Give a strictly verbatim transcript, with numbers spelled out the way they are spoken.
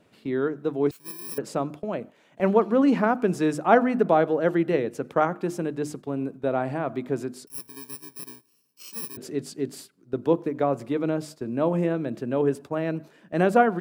hear the voice at some point. And what really happens is I read the Bible every day. It's a practice and a discipline that I have because it's it's it's, it's the book that God's given us to know Him and to know His plan. And as I read